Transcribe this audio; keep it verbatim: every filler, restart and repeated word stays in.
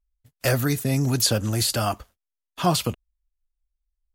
everything would suddenly stop. Hospitals